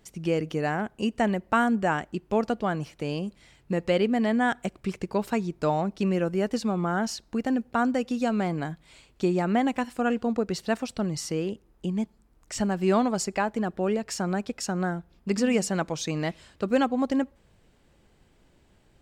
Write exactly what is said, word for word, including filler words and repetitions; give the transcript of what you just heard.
στην Κέρκυρα, ήταν πάντα η πόρτα του ανοιχτή, με περίμενε ένα εκπληκτικό φαγητό και η μυρωδιά της μαμάς που ήταν πάντα εκεί για μένα. Και για μένα κάθε φορά λοιπόν που επιστρέφω στο νησί, είναι, ξαναβιώνω βασικά την απώλεια ξανά και ξανά. Δεν ξέρω για σένα πώς είναι, το οποίο να πούμε ότι είναι